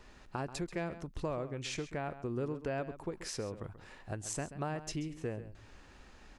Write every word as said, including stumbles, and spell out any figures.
I took out the plug and shook out the little dab of quicksilver and sent my teeth in.